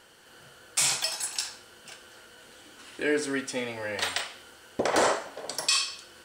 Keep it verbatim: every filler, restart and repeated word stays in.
There's the retaining ring.